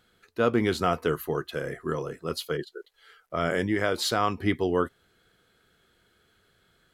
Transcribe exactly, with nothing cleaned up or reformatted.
Dubbing is not their forte, really. Let's face it. Uh, and you have sound people work